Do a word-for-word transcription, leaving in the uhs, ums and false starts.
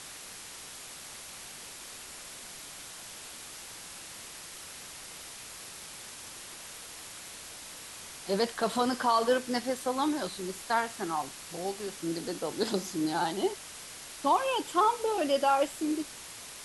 Evet, kafanı kaldırıp nefes alamıyorsun. İstersen al. Boğuluyorsun, dibe dalıyorsun yani. Sonra tam böyle dersin